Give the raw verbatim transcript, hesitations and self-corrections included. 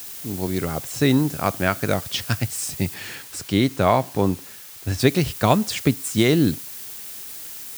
und wo wir überhaupt sind, hat mir auch gedacht, Scheiße, was geht ab? Und das ist wirklich ganz speziell.